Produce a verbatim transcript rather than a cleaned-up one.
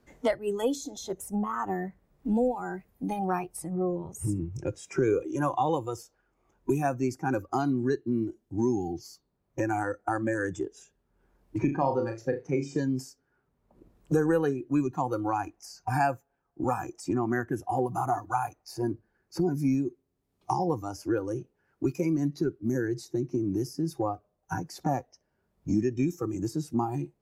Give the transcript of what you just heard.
that relationships matter more than rights and rules. Mm, that's true. You know, all of us, we have these kind of unwritten rules in our, our marriages. You could call them expectations. They're really, we would call them rights. I have rights. You know, America's all about our rights. And some of you, all of us really, we came into marriage thinking this is what I expect you to do for me. This is my